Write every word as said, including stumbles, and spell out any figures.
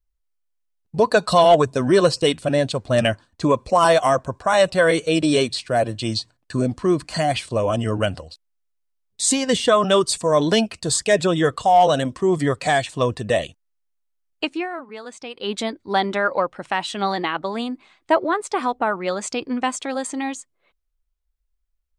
Book a call with the Real Estate Financial Planner to apply our proprietary eighty-eight strategies to improve cash flow on your rentals. See the show notes for a link to schedule your call and improve your cash flow today. If you're a real estate agent, lender, or professional in Abilene that wants to help our real estate investor listeners,